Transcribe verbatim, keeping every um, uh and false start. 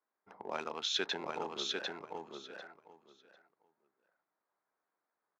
while I was sitting while I was sitting over there.